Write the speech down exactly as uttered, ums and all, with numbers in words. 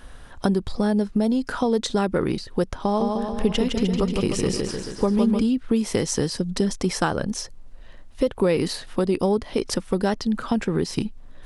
on the plan of many college libraries with tall, projecting bookcases forming deep recesses of dusty silence, fit graves for the old hates of forgotten controversy,